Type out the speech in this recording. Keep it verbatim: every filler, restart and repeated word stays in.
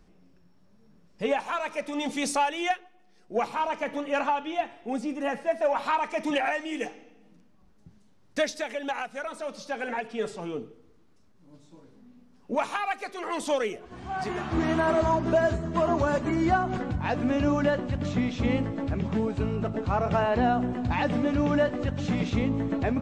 هي حركة انفصالية وحركة إرهابية، ونزيد لها ثلاثة وحركة عاملة تشتغل مع فرنسا وتشتغل مع الكيان الصهيوني، وحركة عنصرية. من الرباس بروادية عزم ولاد تقشيشين، أمكوز ندق قرغالة عزم ولاد تقشيشين.